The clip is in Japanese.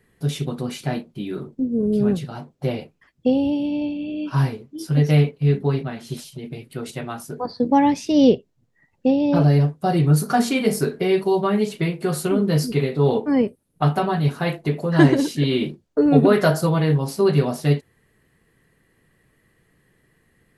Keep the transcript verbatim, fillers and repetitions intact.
と仕事をしたいっていううんうん。気持ちがあって、ええ、いはい。そいです。れで英語を今必死で勉強してます。あ、素晴らしい。ええ、ただやっぱり難しいです。英語を毎日勉強すうんうん。るんですけれど、はい。頭に入ってこないし、うん。覚えたつもりでもすぐに忘れ